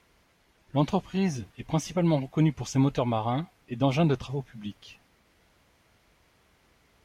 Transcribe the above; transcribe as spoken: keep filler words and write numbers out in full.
L'entreprise est principalement reconnue pour ses moteurs marins et d'engins de travaux publics.